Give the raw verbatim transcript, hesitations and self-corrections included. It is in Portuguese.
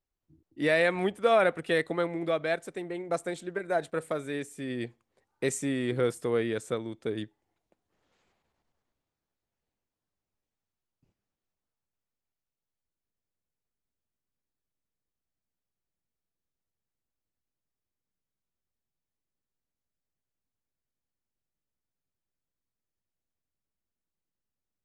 E aí é muito da hora, porque como é um mundo aberto, você tem bem bastante liberdade pra fazer esse esse hustle aí, essa luta aí.